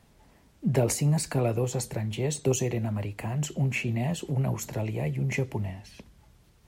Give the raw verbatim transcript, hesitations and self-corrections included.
Dels cinc escaladors estrangers, dos eren americans, un xinès, un australià i un japonès.